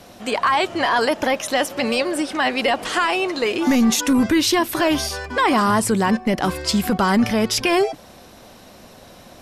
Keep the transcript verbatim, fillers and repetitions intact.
Die alten Arlett-Drechslers benehmen sich mal wieder peinlich. Mensch, du bist ja frech. Naja, solange nicht auf tiefe Bahn grätsch, gell?